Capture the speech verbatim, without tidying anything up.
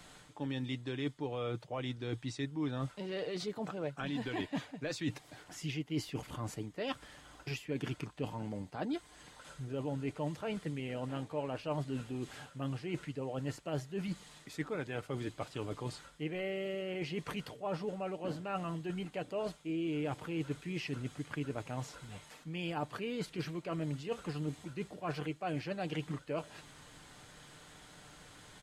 Combien de litres de lait pour euh, trois litres de pissé de bouse, hein? J'ai, j'ai compris, ouais. Un litre de lait. La suite. Si j'étais sur France Inter, je suis agriculteur en montagne. Nous avons des contraintes, mais on a encore la chance de, de manger et puis d'avoir un espace de vie. C'est quoi la dernière fois que vous êtes parti en vacances? Eh bien, j'ai pris trois jours malheureusement en deux mille quatorze et après, depuis, je n'ai plus pris de vacances. Mais après, ce que je veux quand même dire, que je ne découragerai pas un jeune agriculteur